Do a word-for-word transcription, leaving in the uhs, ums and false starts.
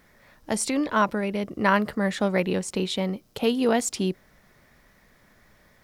A student-operated, non-commercial radio station, K U S T,